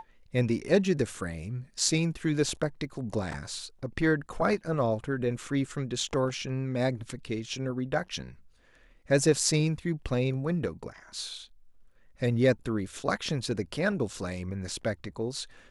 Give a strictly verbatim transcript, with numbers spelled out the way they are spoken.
and the edge of the frame, seen through the spectacle glass, appeared quite unaltered and free from distortion, magnification, or reduction, as if seen through plain window glass. And yet the reflections of the candle flame in the spectacles